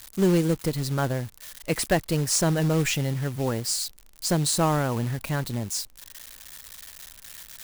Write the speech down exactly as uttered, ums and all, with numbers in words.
Louis looked at his mother, expecting some emotion in her voice, some sorrow in her countenance.